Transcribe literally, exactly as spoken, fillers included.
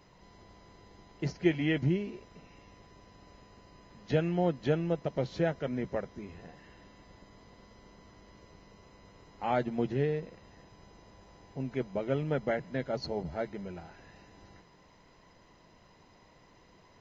इसके लिए भी जन्मों जन्म तपस्या करनी पड़ती है। आज मुझे उनके बगल में बैठने का सौभाग्य मिला है।